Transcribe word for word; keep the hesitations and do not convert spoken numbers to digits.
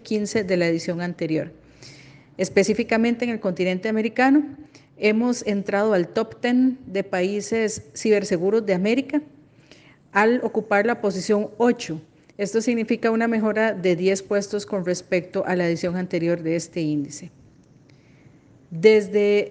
quince de la edición anterior. Específicamente en el continente americano, hemos entrado al top diez de países ciberseguros de América al ocupar la posición ocho. Esto significa una mejora de diez puestos con respecto a la edición anterior de este índice. Desde